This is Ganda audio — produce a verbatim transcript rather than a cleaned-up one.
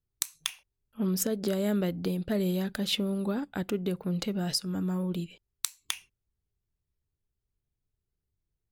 Omusajja ayambadde empale eya kacungwa atudde ku ntebe asoma mawulire.